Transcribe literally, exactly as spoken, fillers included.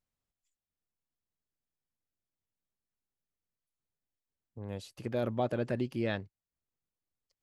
ماشي، انت كده أربعة تلاتة ليكي يعني.